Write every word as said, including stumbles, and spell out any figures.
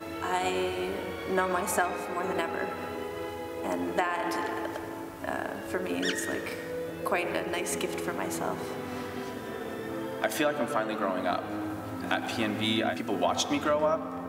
I know myself more than ever, and that uh, for me is like quite a nice gift for myself. I feel like I'm finally growing up. At P N V, people watched me grow up,